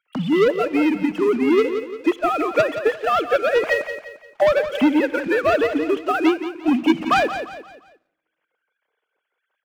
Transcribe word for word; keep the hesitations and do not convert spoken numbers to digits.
امیر بچولی استعمالوں کا استحصال کر رہے ہیں اور اکثریت رکھنے والے ہندوستانی ان کی حمایت